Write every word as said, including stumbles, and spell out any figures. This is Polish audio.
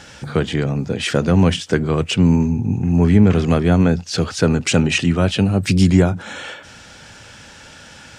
Chodzi o świadomość tego, o czym mówimy, rozmawiamy, co chcemy przemyśliwać. No a Wigilia